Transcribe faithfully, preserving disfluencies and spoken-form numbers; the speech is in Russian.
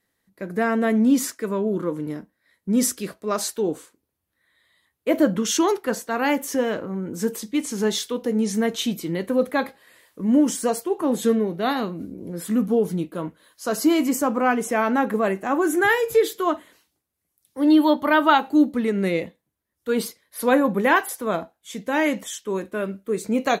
когда она низкого уровня, низких пластов. Эта душонка старается зацепиться за что-то незначительное. Это вот как муж застукал жену, да, с любовником. Соседи собрались, а она говорит: а вы знаете, что у него права купленные? То есть свое блядство считает, что это, то есть не так